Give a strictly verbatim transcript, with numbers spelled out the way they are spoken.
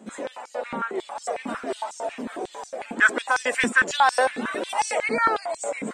Vi aspettate le festeggiate?